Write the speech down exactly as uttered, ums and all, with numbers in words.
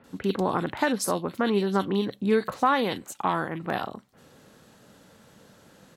people on a pedestal with money does not mean your clients are and will.